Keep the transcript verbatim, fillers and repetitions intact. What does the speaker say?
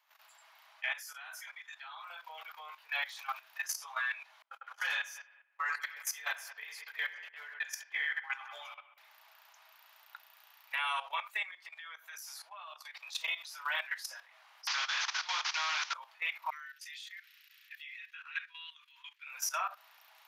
And so that's going to be the dominant bone-to-bone connection on the distal end of the wrist, whereas we can see that space for the articular disc here where the bone. Now, one thing we can do with this as well is we can change the render setting. So this is what's known as the opaque hard tissue. If you hit the eyeball, it will open this up.